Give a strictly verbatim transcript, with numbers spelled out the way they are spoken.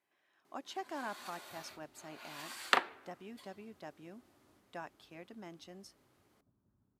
Or check out our podcast website at w w w dot care dimensions